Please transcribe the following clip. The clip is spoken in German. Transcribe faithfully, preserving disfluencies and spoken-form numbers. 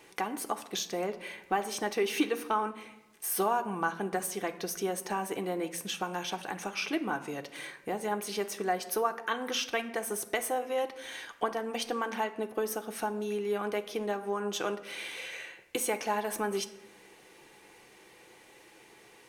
ganz oft gestellt, weil sich natürlich viele Frauen Sorgen machen, dass die Rektusdiastase in der nächsten Schwangerschaft einfach schlimmer wird. Ja, sie haben sich jetzt vielleicht so arg angestrengt, dass es besser wird und dann möchte man halt eine größere Familie und der Kinderwunsch und ist ja klar, dass man sich